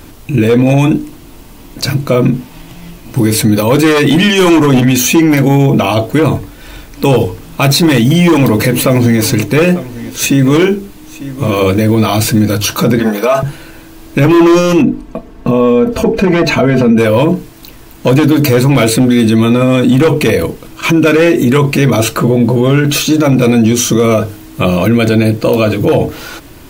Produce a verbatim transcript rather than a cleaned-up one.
레몬 잠깐 보겠습니다. 어제 일 유형으로 이미 수익 내고 나왔고요. 또 아침에 이 유형으로 갭상승했을 때 수익을 어, 내고 나왔습니다. 축하드립니다. 레몬은 어, 톱텍의 자회사인데요. 어제도 계속 말씀드리지만은 이렇게 한 달에 이렇게 마스크 공급을 추진한다는 뉴스가 어, 얼마 전에 떠가지고